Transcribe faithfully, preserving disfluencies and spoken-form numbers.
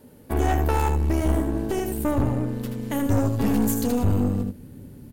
Never been before, an open store.